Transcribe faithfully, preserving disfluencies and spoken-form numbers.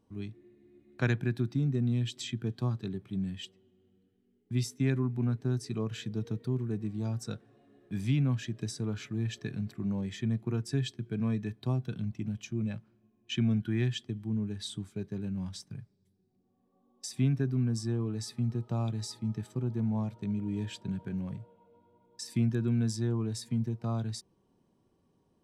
lui, care pretutindeni ești și pe toate le plinești. Vistierul bunătăților și dătătorule de viață, vino și te sălășluiește întru noi și ne curățește pe noi de toată întinăciunea și mântuiește bunule sufletele noastre. Sfinte Dumnezeule, Sfinte tare, Sfinte fără de moarte, miluiește-ne pe noi. Sfinte Dumnezeule, Sfinte tare,